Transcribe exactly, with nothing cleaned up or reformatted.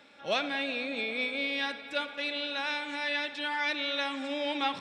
ومن يتق الله يجعل له مخرجا